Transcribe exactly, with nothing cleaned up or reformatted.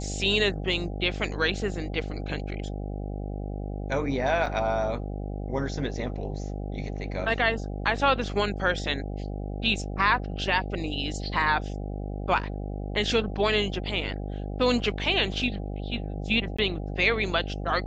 seen as being different races in different countries. Oh yeah, uh, what are some examples you can think of? Like I, I saw this one person, she's half Japanese, half black, and she was born in Japan. So in Japan, she's she's viewed as being very much dark